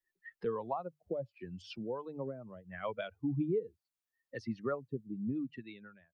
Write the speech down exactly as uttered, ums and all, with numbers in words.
There are a lot of questions swirling around right now about who he is, as he's relatively new to the internet